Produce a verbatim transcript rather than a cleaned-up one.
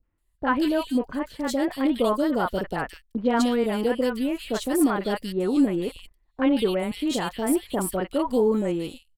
काही लोक मुखाच्छादन आणि गॉगल वापरतात, ज्यामुळे रंगद्रव्ये श्वसन मार्गात येऊ नयेत आणि डोळ्यांशी रासायनिक संपर्क होऊ नये.